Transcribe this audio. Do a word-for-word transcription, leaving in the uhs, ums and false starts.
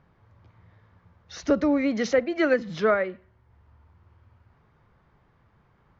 что ты увидишь обиделась джой